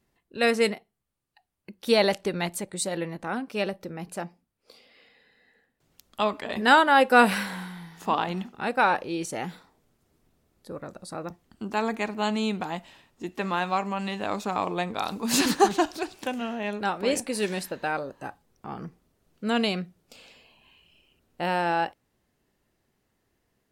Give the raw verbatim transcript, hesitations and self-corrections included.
löysin kielletty metsäkyselyn, ja tämä on kielletty metsä. Okei. Okay. Nämä on aika... Fine. Aika easy suurelta osalta. Tällä kertaa niin päin. Sitten mä en varmaan niitä osaa ollenkaan, kun sanot, että ne on helppoja. No, viisi kysymystä tältä on. No niin. Öö,